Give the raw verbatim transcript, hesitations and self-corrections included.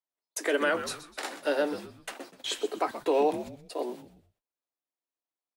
to get him out. Um, just put the back door on